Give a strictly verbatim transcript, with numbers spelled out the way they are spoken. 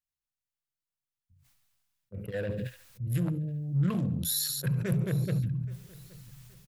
Que era luz.